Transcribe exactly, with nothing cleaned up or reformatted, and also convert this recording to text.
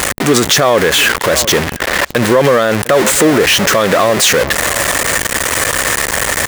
It was a childish question, and Romarin felt foolish in trying to answer it.